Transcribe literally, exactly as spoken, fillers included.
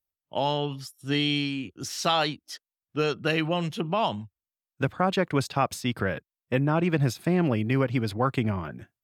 of the site that they want to bomb. The project was top secret, and not even his family knew what he was working on.